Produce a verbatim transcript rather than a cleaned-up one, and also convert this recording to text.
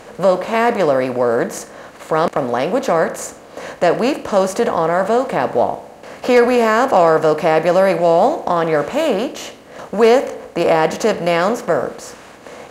vocabulary words from, from Language Arts that we've posted on our vocab wall. Here we have our vocabulary wall on your page with the adjective, nouns, verbs.